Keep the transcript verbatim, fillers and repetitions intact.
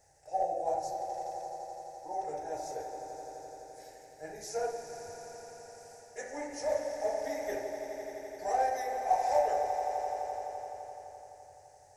Paul once wrote an essay, and he said, if we took a vegan driving a hover